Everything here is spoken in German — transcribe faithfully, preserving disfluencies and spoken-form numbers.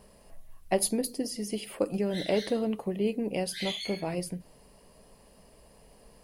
Als müsste sie sich vor ihren älteren Kollegen erst noch beweisen.